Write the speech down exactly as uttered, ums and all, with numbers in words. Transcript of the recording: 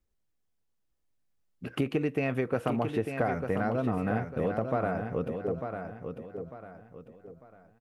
O que que ele tem a ver com essa morte desse cara? Não tem nada não, né? É outra parada. Outra parada. Outra parada.